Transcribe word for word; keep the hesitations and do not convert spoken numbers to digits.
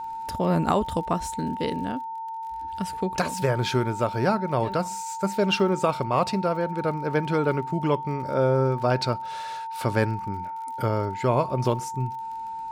ein Outro basteln will, ne? Aus Kuhglocken. Das wäre eine schöne Sache, ja genau, genau. das, das wäre eine schöne Sache. Martin, da werden wir dann eventuell deine Kuhglocken äh, weiter verwenden. Äh, ja, ansonsten